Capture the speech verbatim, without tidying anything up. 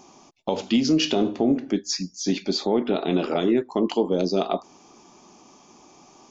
Auf diesen Standpunkt bezieht sich bis heute eine Reihe kontroverser Ab